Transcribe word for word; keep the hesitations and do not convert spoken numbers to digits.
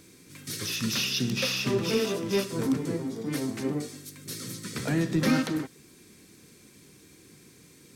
I had to